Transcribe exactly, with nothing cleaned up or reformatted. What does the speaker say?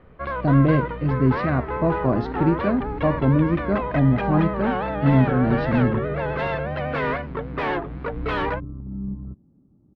També es deixà poca escrita, poca música homofònica en el Renaixement.